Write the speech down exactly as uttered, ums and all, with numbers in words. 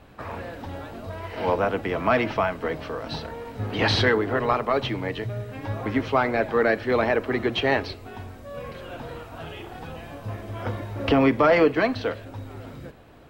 Well, that'd be a mighty fine break for us, sir. Yes, sir. We've heard a lot about you, Major. With you flying that bird, I'd feel I had a pretty good chance. Can we buy you a drink, sir?